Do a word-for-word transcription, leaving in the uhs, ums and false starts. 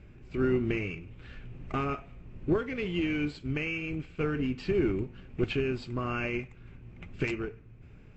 through main. Uh, we're going to use main thirty-two, which is my favorite